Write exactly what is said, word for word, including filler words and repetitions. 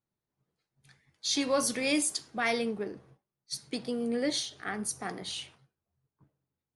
She was raised bilingual, speaking English and Spanish.